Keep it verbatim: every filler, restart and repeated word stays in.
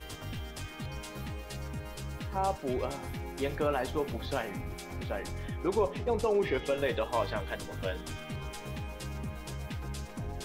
它不呃，严格来说不算鱼，不算鱼。如果用动物学分类的话，我想想看怎么分。